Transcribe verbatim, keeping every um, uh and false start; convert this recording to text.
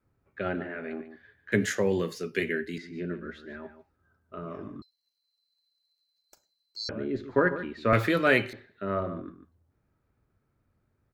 Gunn having control of the bigger D C universe now. Um, he's quirky, so I feel like um,